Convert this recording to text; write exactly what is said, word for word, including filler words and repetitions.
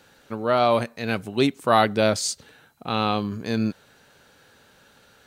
in a row and have leapfrogged us. Um, and